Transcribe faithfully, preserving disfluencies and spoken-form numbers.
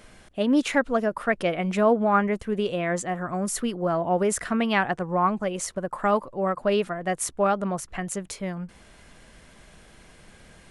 Amy chirped like a cricket, and Jo wandered through the airs at her own sweet will, always coming out at the wrong place with a croak or a quaver that spoiled the most pensive tune.